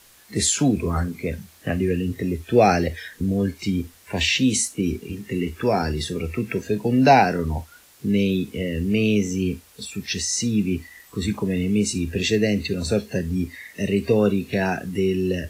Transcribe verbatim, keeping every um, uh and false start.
tessuto anche a livello intellettuale. Molti fascisti intellettuali soprattutto fecondarono nei eh, mesi successivi, così come nei mesi precedenti, una sorta di retorica del